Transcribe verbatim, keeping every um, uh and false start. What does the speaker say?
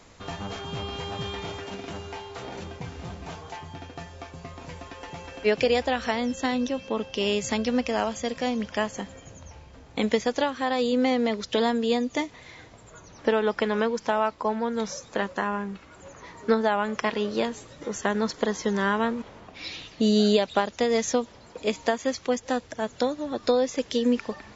Yo quería trabajar en Sanyo porque Sanyo me quedaba cerca de mi casa. Empecé a trabajar ahí, me, me gustó el ambiente, pero lo que no me gustaba cómo nos trataban. Nos daban carrillas, o sea, nos presionaban. Y aparte de eso, estás expuesta a, a todo, a todo ese químico.